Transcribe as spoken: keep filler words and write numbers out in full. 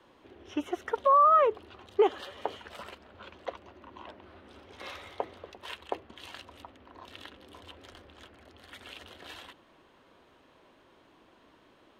She says, come on.